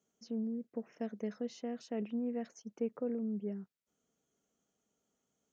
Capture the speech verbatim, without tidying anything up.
États-Unis pour faire des recherches à l'université Columbia.